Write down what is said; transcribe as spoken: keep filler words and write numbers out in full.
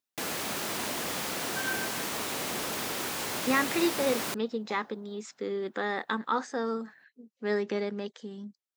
Yeah, I'm pretty good at making Japanese food, but I'm also really good at making